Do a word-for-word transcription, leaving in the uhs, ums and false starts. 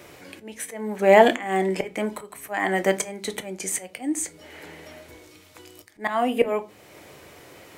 Mix them well and let them cook for another ten to twenty seconds. Now your